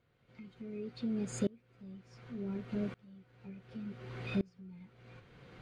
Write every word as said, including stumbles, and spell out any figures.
After reaching a safe place, Warthog gave Arkin his map.